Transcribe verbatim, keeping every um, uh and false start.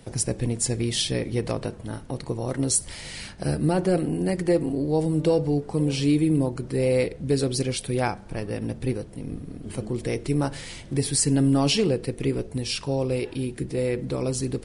Stepenica više je dodatna odgovornost. Mada negde u ovom dobu u kom živimo, gde, bez obzira što ja predajem na privatnim fakultetima, gde su se namnožile te privatne škole i gde dolazi do